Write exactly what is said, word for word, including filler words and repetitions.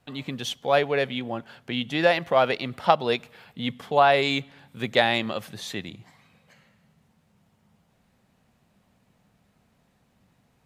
You can display whatever you want, but you do that in private. In public, you play the game of the city.